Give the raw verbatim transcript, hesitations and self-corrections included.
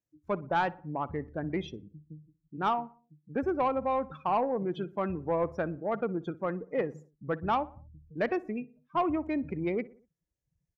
for that market condition. Now, this is all about how a mutual fund works and what a mutual fund is. But now, let us see how you can create